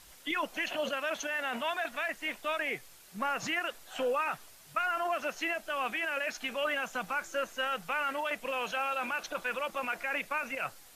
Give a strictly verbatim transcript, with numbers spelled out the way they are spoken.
И отлично завършване на номер двадесет и втори Мазир Сола. два на нула за синята лавина. Левски води на Сапак с два на нула и продължава да мачка в Европа, макар и в Азия.